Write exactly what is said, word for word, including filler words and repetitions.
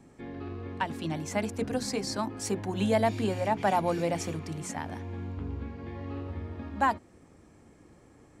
Al finalizar este proceso, se pulía la piedra para volver a ser utilizada.